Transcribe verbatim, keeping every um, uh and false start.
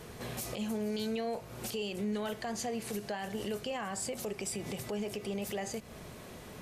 Es un niño que no alcanza a disfrutar lo que hace porque si después de que tiene clases